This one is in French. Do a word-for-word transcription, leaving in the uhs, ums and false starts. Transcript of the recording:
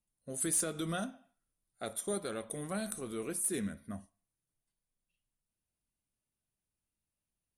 On fait ça demain? À toi de la convaincre de rester maintenant.